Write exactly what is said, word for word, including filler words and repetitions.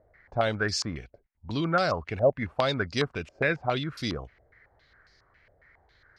time they see it. Blue Nile can help you find the gift that says how you feel.